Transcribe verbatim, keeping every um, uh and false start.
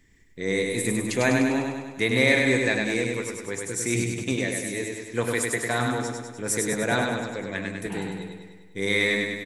Eh, es de mucho ánimo, de nervio también, por supuesto, sí, y así es. Lo festejamos, lo celebramos permanentemente. Eh,